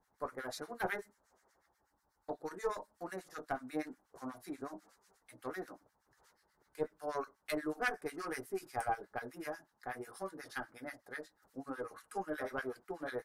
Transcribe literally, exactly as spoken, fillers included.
porque la segunda vez ocurrió un hecho también conocido en Toledo, que por el lugar que yo le dije a la alcaldía, Callejón de San Ginestres, uno de los túneles, hay varios túneles